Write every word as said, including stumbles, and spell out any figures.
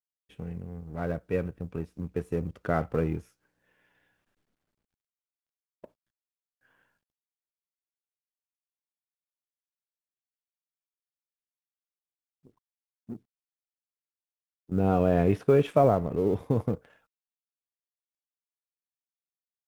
E não vale a pena ter um, Play, um P C muito caro pra isso. Não, é isso que eu ia te falar, mano.